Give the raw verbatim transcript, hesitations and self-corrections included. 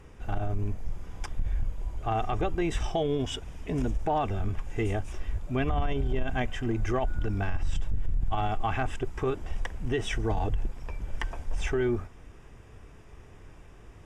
Um, uh, I've got these holes in the bottom here. When I uh, actually drop the mast, uh, I have to put this rod through